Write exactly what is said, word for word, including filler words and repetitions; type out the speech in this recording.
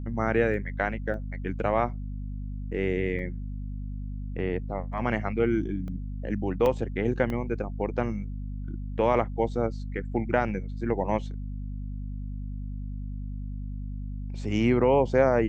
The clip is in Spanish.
misma área de mecánica en la que él trabaja. eh, eh, estaba manejando el, el, el bulldozer, que es el camión donde transportan todas las cosas, que es full grande, no sé si lo conoces. Sí, bro, o sea,